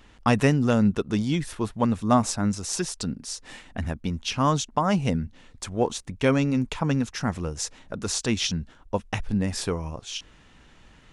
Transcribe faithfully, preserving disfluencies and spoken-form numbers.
I then learned that the youth was one of Larsan's assistants and had been charged by him to watch the going and coming of travellers at the station of Epinay-sur-Orge.